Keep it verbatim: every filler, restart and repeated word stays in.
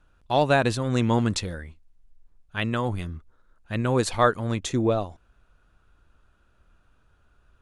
All that is only momentary. I know him. I know his heart only too well.